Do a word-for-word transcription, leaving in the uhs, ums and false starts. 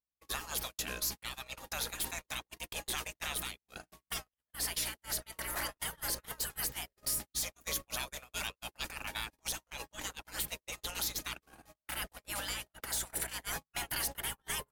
Entre les dutxes, cada minut es gasta entre vuit i quinze litres d'aigua. Les aixetes mentre renteu les mans o les dents. Si no disposeu d'inodor amb doble càrrega, poseu una ampolla de plàstic dins a la cisterna. Recolliu l'aigua que surt freda mentre espereu l'aigua